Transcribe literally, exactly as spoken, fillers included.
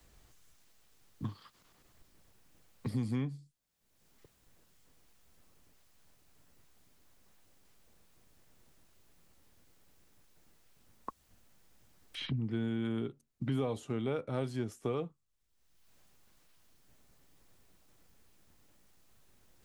Hı hı. Şimdi bir daha söyle. Erciyes Dağı.